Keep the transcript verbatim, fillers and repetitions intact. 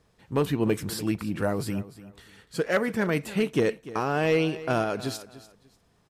Most people make them sleepy, drowsy. So every time I take it, I uh, just